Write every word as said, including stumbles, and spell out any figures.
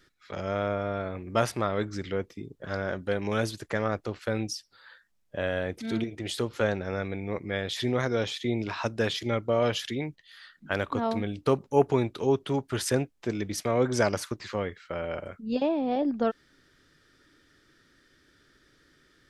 فبسمع ويجز دلوقتي. انا بمناسبة الكلام عن التوب فانز، آه، انت بتقولي امم. انت مش توب فان. انا من من ألفين وواحد وعشرين لحد ألفين وأربعة وعشرين انا كنت اهو. من التوب صفر فاصلة صفر اتنين بالمية اللي بيسمعوا ويجز على سبوتيفاي. ف ياه الدر...